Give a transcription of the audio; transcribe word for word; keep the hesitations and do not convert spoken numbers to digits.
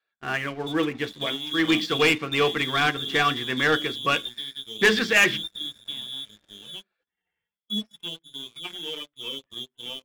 Uh, you know, we're really just, what, three weeks away from the opening round of the Challenge of the Americas, but business as